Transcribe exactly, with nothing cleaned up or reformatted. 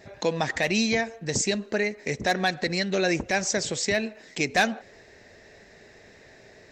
con mascarilla, de siempre estar manteniendo la distancia social que tanto